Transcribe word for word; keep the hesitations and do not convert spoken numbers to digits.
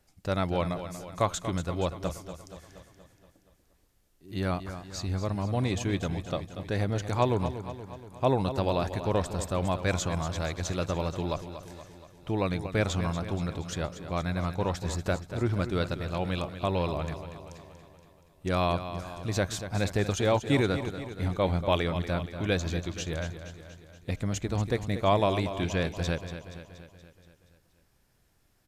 tänä vuonna kaksikymmentä vuotta. Ja siihen varmaan monia syitä, mutta, mutta eihän myöskään halunnut, halunnut tavallaan ehkä korostaa sitä omaa persoonansa, eikä sillä tavalla tulla, tulla niin kuin persoonana tunnetuksi, vaan enemmän korosti sitä ryhmätyötä niillä omilla aloillaan. Ja, ja lisäksi hänestä ei tosiaan ole kirjoitettu ihan kauhean paljon mitään yleisesityksiä. Ja ehkä myöskin tuohon tekniikan alaan liittyy se, että se